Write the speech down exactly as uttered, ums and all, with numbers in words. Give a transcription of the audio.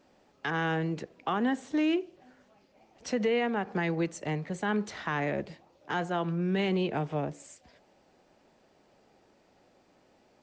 And honestly, today I'm at my wit's end because I'm tired, as are many of us.